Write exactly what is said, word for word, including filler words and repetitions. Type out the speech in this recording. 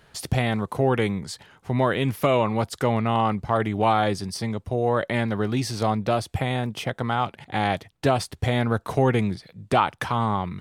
Stepan Recordings. For more info on what's going on party-wise in Singapore and the releases on Dustpan, check them out at dustpan recordings dot com.